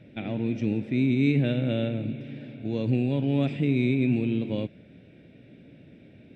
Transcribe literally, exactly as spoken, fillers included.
يعرج فيها وهو الرحيم الغفور.